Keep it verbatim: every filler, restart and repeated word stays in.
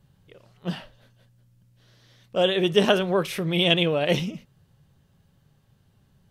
you know. But it hasn't worked for me anyway.